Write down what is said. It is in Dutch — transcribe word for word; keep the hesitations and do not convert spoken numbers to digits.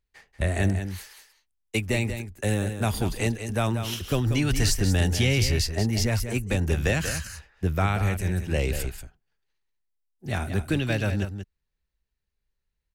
Uh, en, en ik denk, uh, nou goed, en, en dan komt het Nieuwe Testament, Jezus. En die zegt, ik ben de weg, de waarheid en het leven. Ja, dan kunnen wij dat met...